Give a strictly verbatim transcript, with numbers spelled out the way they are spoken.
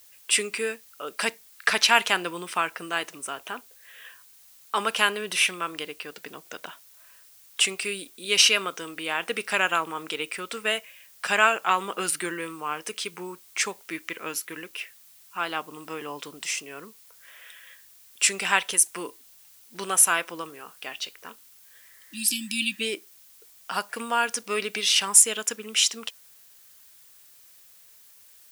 Çünkü ka- kaçarken de bunun farkındaydım zaten. Ama kendimi düşünmem gerekiyordu bir noktada. Çünkü yaşayamadığım bir yerde bir karar almam gerekiyordu ve karar alma özgürlüğüm vardı ki bu çok büyük bir özgürlük. Hala bunun böyle olduğunu düşünüyorum. Çünkü herkes bu buna sahip olamıyor gerçekten. O yüzden böyle bir hakkım vardı, böyle bir şans yaratabilmiştim.